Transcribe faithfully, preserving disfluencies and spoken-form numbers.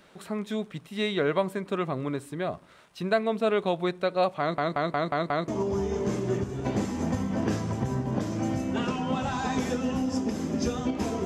상주 비티제이 열방센터를 방문했으며 진단검사를 거부했다가 방역 방역 방역 방역 방역 방역